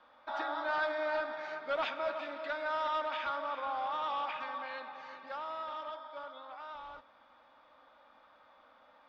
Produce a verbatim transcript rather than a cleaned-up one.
النعيم برحمتك يا أرحم الراحمين يا رب العالمين.